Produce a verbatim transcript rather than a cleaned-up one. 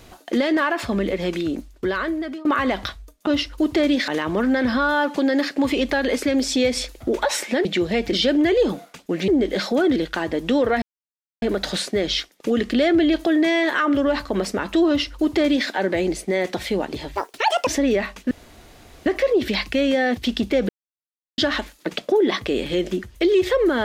لا نعرفهم الإرهابيين ولا عندنا بهم علاقة والتاريخ على عمرنا نهار كنا نخدموا في إطار الإسلام السياسي، وأصلا فيديوهات جبنا لهم والجن الإخوان اللي قاعدة تدور راهي ما تخصناش، والكلام اللي قلناه اعملوا روحكم ما سمعتوهش، والتاريخ أربعين سنة طفيوا عليها. تصريح ذكرني في حكاية في كتاب جحف تقول الحكاية هذه اللي ثم